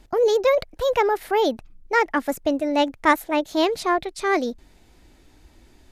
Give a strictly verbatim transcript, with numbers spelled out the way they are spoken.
Only don't think I'm afraid. Not of a spindle-legged cuss like him, shouted Charlie.